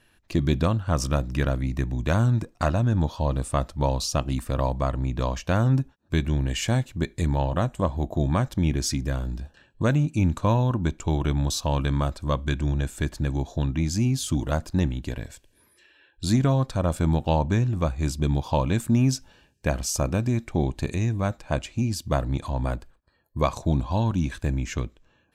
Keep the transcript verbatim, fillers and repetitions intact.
که بدان حضرت گرویده بودند علم مخالفت با سقیفه را برمی داشتند، بدون شک به امارت و حکومت می رسیدند، ولی این کار به طور مسالمت و بدون فتنه و خونریزی صورت نمی گرفت، زیرا طرف مقابل و حزب مخالف نیز در صدد توطئه و تجهیز برمی آمد و خونها ریخته می شد